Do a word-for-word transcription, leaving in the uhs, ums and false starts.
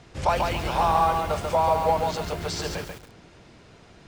Fighting hard in the far waters of the Pacific.